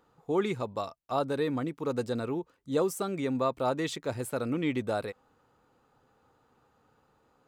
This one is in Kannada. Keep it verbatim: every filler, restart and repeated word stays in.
ಹೋಳಿ ಹಬ್ಬ, ಆದರೆ ಮಣಿಪುರದ ಜನರು ಯೌಸಂಗ್ ಎಂಬ ಪ್ರಾದೇಶಿಕ ಹೆಸರನ್ನು ನೀಡಿದ್ದಾರೆ.